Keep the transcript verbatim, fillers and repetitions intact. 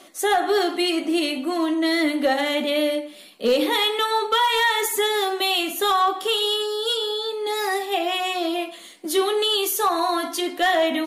सब विधि गुण गर एहनु बयस में शौकीन है। जुनी सोच करू